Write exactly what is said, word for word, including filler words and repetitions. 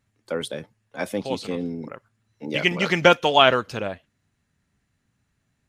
Thursday. I think Close you can. Enough, whatever. Yeah, you can whatever. You can bet the ladder today.